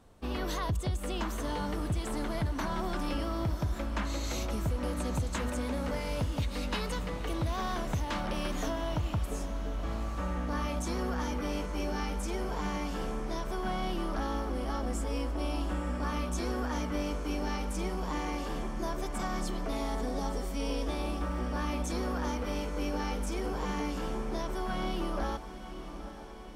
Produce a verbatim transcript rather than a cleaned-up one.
You have to seem so distant when I'm holding you. Your fingertips are drifting away, and I fucking love how it hurts. Why do I, baby, why do I love the way you always, always leave me? Why do I, baby, why do I love the touch but never love the feeling? Why do I, baby, why do I love the way you are?